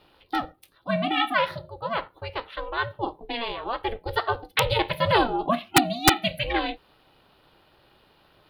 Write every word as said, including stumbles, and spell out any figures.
โอ๊ยไม่แน่ใจคือกูก็แบบคุยกับทางบ้านผัวกูไปแล้วว่าแต่กูจะเอาไอเดียไปเสนอโอ๊ยมันเงียบจริงๆเลย